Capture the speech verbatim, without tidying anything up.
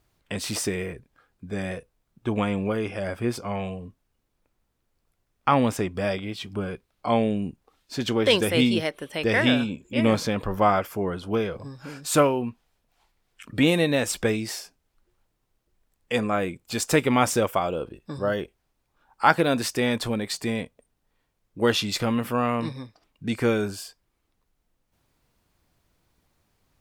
And she said that Dwayne Wade have his own, I don't want to say baggage, but own situations Things that, that he, he had to take that care he, of. you yeah. know what I'm saying, provide for as well. Mm-hmm. So being in that space and like just taking myself out of it, mm-hmm. right? I could understand to an extent where she's coming from mm-hmm. because